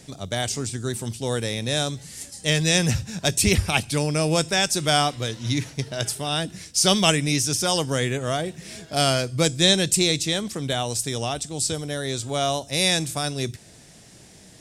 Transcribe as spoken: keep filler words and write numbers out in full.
a bachelor's degree from Florida A and M, and then a T. I don't know what that's about, but you, that's fine. Somebody needs to celebrate it, right? Uh, but then a T H M from Dallas Theological Seminary as well, and finally a